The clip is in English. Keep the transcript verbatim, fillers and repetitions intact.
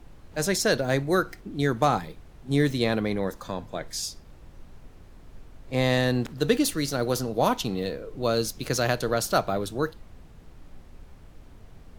As I said, I work nearby, near the Anime North complex. And the biggest reason I wasn't watching it was because I had to rest up. I was working.